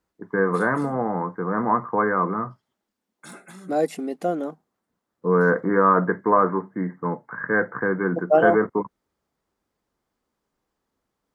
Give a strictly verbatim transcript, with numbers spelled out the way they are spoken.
Et c'est vraiment, c'est vraiment incroyable, hein. Bah, tu m'étonnes, hein. Ouais, il y a des plages aussi qui sont très très belles, de très Voilà. belles plages.